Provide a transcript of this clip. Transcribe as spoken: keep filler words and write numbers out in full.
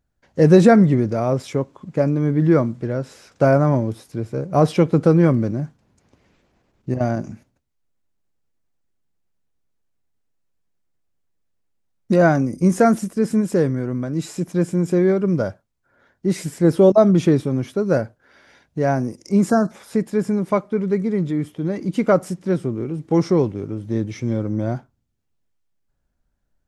Edeceğim gibi de az çok kendimi biliyorum biraz. Dayanamam o strese. Az çok da tanıyorum beni. Yani yani insan stresini sevmiyorum ben. İş stresini seviyorum da. İş stresi olan bir şey sonuçta da. Yani insan stresinin faktörü de girince üstüne iki kat stres oluyoruz. Boşu oluyoruz diye düşünüyorum ya.